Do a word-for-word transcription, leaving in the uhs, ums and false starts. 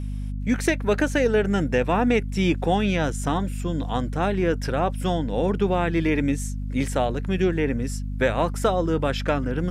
Yüksek vaka sayılarının devam ettiği Konya, Samsun, Antalya, Trabzon, Ordu valilerimiz, il sağlık müdürlerimiz ve halk sağlığı başkanlarımız